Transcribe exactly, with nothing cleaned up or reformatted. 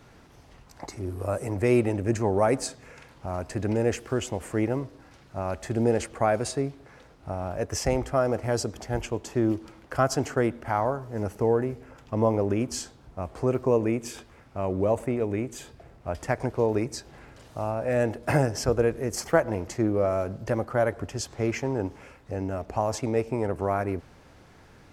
to uh, invade individual rights, uh, to diminish personal freedom, uh, to diminish privacy. Uh, at the same time, it has the potential to concentrate power and authority among elites, uh, political elites, uh, wealthy elites, uh, technical elites, uh, and so that it, it's threatening to uh, democratic participation and, and uh, policy making in a variety of